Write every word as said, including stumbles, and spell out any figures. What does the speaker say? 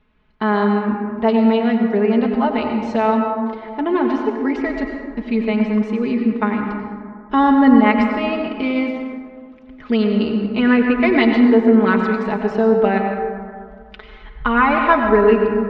um, that you may like really end up loving. So I don't know, just like research a, a few things and see what you can find. Um, the next thing is cleaning, and I think I mentioned this in last week's episode, but I have really